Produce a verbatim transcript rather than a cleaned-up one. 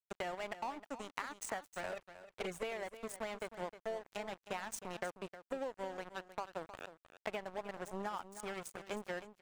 window and onto the access road. It is there that he slammed into a pole and a gas meter before rolling across the road. Again, the woman was not seriously injured.